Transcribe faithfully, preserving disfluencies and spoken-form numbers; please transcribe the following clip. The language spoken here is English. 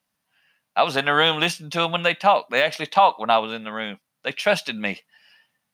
I was in the room listening to them when they talked. They actually talked when I was in the room. They trusted me.